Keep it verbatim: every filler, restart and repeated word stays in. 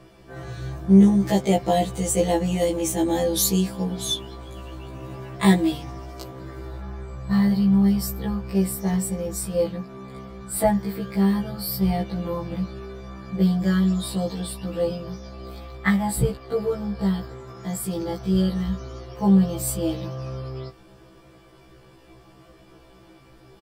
nunca te apartes de la vida de mis amados hijos. Amén. Padre nuestro que estás en el cielo, santificado sea tu nombre. Venga a nosotros tu reino. Hágase tu voluntad, así en la tierra como en el cielo.